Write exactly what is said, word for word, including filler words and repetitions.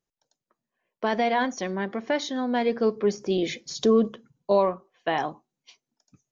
By that answer my professional medical prestige stood or fell.